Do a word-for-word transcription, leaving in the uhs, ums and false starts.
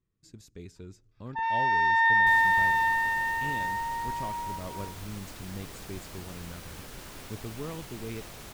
inclusive spaces aren't always the most inviting. And we're talking about what it means to make space for one another. With the world the way it